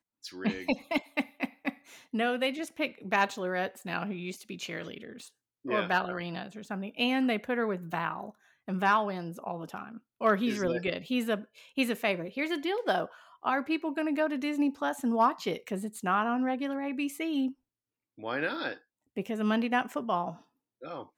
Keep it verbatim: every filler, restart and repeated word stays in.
It's rigged. No, they just pick bachelorettes now who used to be cheerleaders yeah. or ballerinas or something. And they put her with Val. And Val wins all the time. Or he's Is really that- good. He's a he's a favorite. Here's the deal, though. Are people going to go to Disney Plus and watch it? Because it's not on regular A B C. Why not? Because of Monday Night Football. Oh.